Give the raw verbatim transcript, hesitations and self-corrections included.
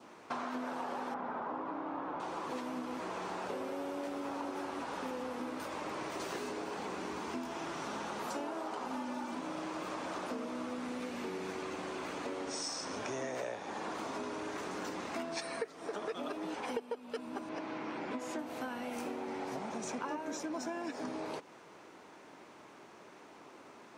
セットアップしてません。